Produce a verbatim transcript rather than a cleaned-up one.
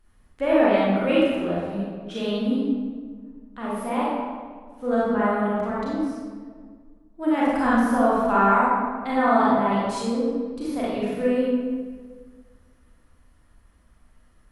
Very ungrateful of you, Jamie, I said, full of my own importance. When I've come so far, and all at night too, to set you free.